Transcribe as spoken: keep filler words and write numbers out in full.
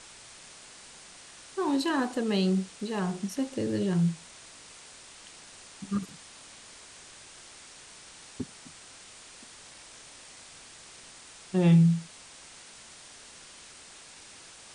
Não, já também. Já, com certeza já. É.